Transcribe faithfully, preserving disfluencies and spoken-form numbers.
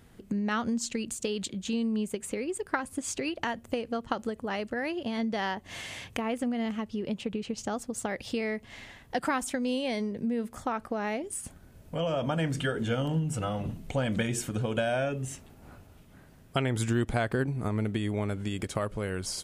Mountain Street Stage June Music Series across the street at the Fayetteville Public Library. And uh, guys, I'm going to have you introduce yourselves. We'll start here across from me and move clockwise. Well, uh, my name's Garrett Jones, and I'm playing bass for the Hodads. My name's Drew Packard. I'm going to be one of the guitar players